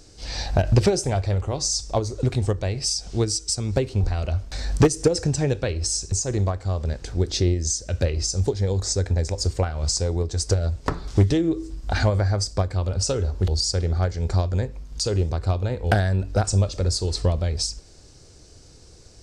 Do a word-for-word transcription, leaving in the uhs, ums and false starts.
Uh, the first thing I came across, I was looking for a base, was some baking powder. This does contain a base, it's sodium bicarbonate, which is a base. Unfortunately, it also contains lots of flour, so we'll just, uh, we do, however, have bicarbonate of soda, which is sodium hydrogen carbonate, sodium bicarbonate, and that's a much better source for our base.